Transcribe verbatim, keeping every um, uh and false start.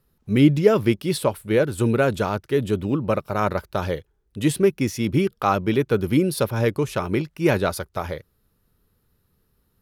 Media Wiki soft where زمرہ جات کے جدول برقرار رکھتا ہے جس میں کسی بھی قابل تدوین صفحہ کو شامل کیا جا سکتا ہے۔